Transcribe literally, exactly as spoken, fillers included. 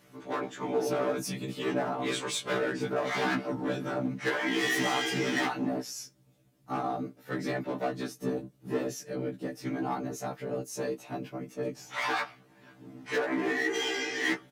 Important tool. So as you can hear now, is respect. Developing a rhythm. It's not too monotonous. Um, for example, if I just did this, it would get too monotonous after, let's say, ten, twenty takes.